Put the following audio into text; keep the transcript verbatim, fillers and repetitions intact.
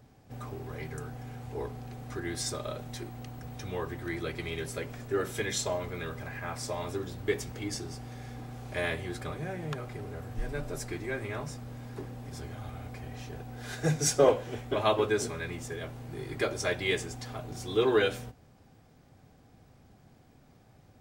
co-write or, or produce uh, to to more degree. Like, I mean, it's like there were finished songs and there were kind of half songs. There were just bits and pieces. And he was kind of like, yeah, yeah, yeah, okay, whatever. Yeah, that, that's good. You got anything else? He's like, oh, okay, shit. So, well, how about this one? And he said, yeah, he got this idea. It's this, this little riff.